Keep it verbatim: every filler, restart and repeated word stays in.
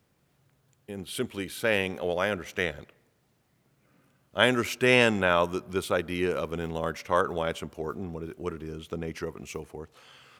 in simply saying, oh, well, I understand. I understand now that this idea of an enlarged heart and why it's important, what it, what it is, the nature of it and so forth.